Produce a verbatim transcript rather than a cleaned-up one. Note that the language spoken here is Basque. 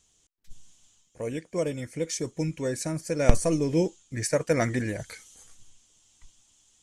Proiektuaren inflexio puntua izan zela azaldu du gizarte langileak.